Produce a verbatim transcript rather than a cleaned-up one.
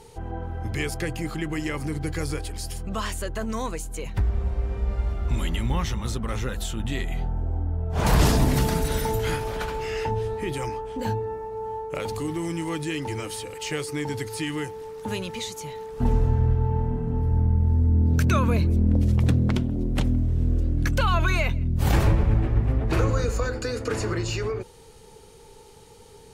Без каких-либо явных доказательств. Бас, это новости. Мы не можем изображать судей. Идем. Да. Откуда у него деньги на все? Частные детективы? Вы не пишете? Кто вы? Кто вы? Новые факты в противоречивом...